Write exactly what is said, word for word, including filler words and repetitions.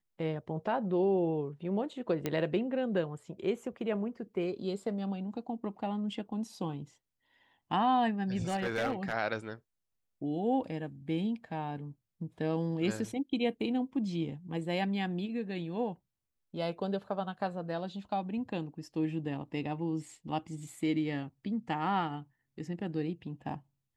é, apontador, vinha um monte de coisa. Ele era bem grandão, assim. Esse eu queria muito ter e esse a minha mãe nunca comprou porque ela não tinha condições. Ai, mas me Essas dói coisas até eram hoje. caras, né? Ou era bem caro. Então, esse eu É. sempre queria ter e não podia. Mas aí a minha amiga ganhou. E aí, quando eu ficava na casa dela, a gente ficava brincando com o estojo dela. Pegava os lápis de cera e ia pintar. Eu sempre adorei pintar.